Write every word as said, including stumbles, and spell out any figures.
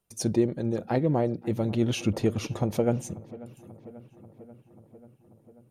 zudem in den Allgemeinen Evangelisch-Lutherischen Konferenzen.